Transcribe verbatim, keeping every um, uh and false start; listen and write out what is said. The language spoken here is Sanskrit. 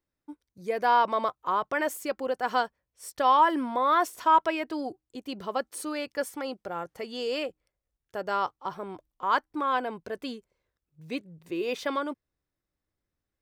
यदा मम आपणस्य पुरतः स्टाल् मा स्थापयतु इति भवत्सु एकस्मै प्रार्थये तदा अहम् आत्मानं प्रति विद्वेषम् अनुभवामि।